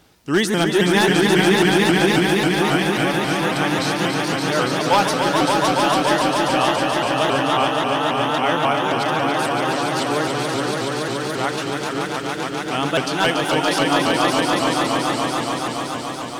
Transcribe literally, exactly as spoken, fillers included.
The reason that I'm doing that is but tonight